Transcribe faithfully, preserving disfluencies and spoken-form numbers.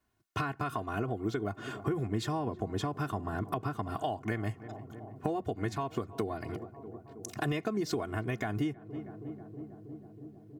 พาดผ้าขาวม้าแล้วผมรู้สึกว่าเฮ้ยผมไม่ชอบแบบผมไม่ชอบผ้าขาวม้าเอาผ้าขาวม้าออกได้ไหมเพราะว่าผมไม่ชอบส่วนตัวอะไรเงี้ยอันนี้ก็มีส่วนนะในการที่